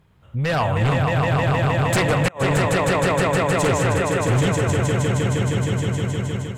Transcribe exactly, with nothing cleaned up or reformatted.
妙妙妙妙妙，这个这个这个这个就是